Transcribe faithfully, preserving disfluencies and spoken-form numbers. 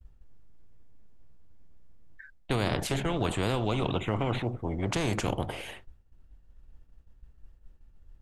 对，其实我觉得我有的时候是属于这种。